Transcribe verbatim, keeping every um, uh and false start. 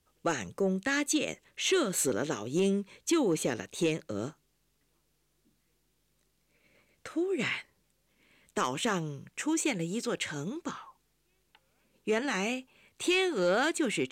挽弓搭箭，射死了老鹰，救下了天鹅。突然，岛上出现了一座城堡。原来，天鹅就是